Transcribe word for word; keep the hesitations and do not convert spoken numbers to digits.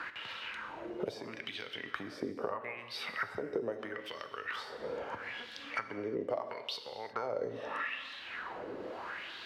I seem to be having P C problems. I think there might be a virus. I've been getting pop-ups all day.